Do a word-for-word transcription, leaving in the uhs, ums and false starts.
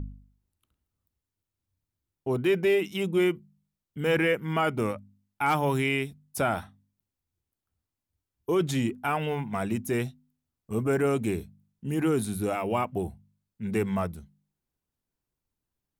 Ụdịdị igwe mere mmadụ ahụghị taa. O ji anwụ malite, obere oge mmiri ozuzo awakpo ndị mmadụ.